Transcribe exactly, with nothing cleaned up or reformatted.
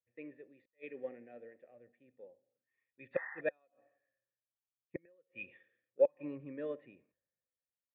things that we say to one another and to other people. We've talked about humility, walking in humility.